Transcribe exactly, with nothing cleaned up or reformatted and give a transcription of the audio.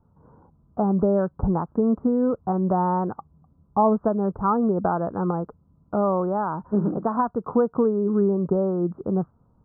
and they're connecting to, and then all of a sudden they're telling me about it, and I'm like, oh yeah, mm-hmm. like I have to quickly re-engage in the